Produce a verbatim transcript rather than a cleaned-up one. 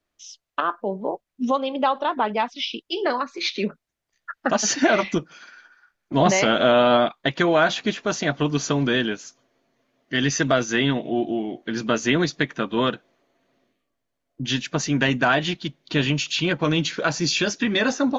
Ah, pô, vou, vou nem me dar o trabalho de assistir. E não assistiu, Tá certo. Nossa, né? ah, é que eu acho que, tipo assim, a produção deles, eles se baseiam, o, o- eles baseiam o espectador de, tipo assim, da idade que, que a gente tinha quando a gente assistia as primeiras